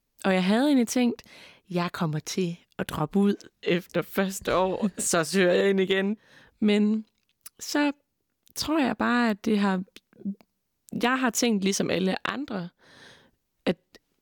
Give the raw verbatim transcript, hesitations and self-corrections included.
Og jeg havde egentlig tænkt, jeg kommer til at droppe ud efter første år, så søger jeg ind igen. Men så tror jeg bare, at det har... Jeg har tænkt ligesom alle andre, at